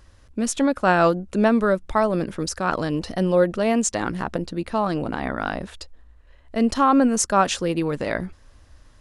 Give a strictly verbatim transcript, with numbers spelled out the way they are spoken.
Mister MacLeod, the Member of Parliament from Scotland, and Lord Lansdowne happened to be calling when I arrived. And Tom and the Scotch lady were there.